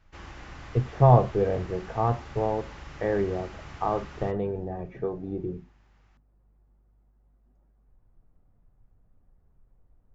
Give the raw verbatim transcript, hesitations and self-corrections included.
It falls within the Cotswolds Area of Outstanding Natural Beauty.